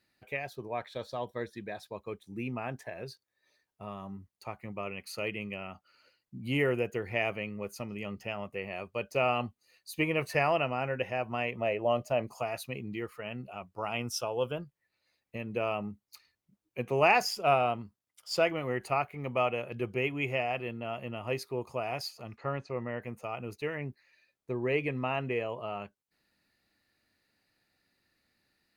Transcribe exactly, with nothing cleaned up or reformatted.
Cast with Waukesha South varsity basketball coach Lee Montez, um, talking about an exciting uh, year that they're having with some of the young talent they have. But um, speaking of talent, I'm honored to have my my longtime classmate and dear friend uh, Brian Sullivan. And um, at the last um, segment, we were talking about a, a debate we had in uh, in a high school class on currents of American thought, and it was during the Reagan Mondale uh,